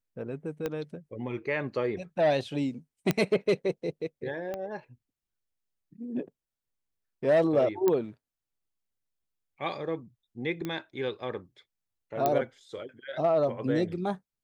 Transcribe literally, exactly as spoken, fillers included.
تلاتة تلاتة. امال كام طيب؟ ستة وعشرين. ياه. يلا طيب. قول. اقرب نجمة الى الارض. خلي أقرب بالك في السؤال ده أقرب ثعباني. نجمة